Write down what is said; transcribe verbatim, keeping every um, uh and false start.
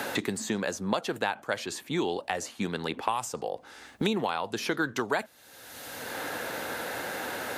to consume as much of that precious fuel as humanly possible. Meanwhile, the sugar direct